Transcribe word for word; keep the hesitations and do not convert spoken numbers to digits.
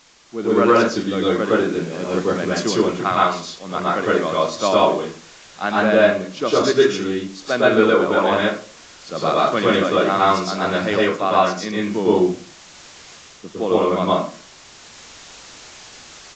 With a relatively low credit limit, I'd recommend two hundred pounds on that credit card to start with. And then just literally spend a little bit on it, so about twenty to thirty pounds, and then pay off the balance in full the following month.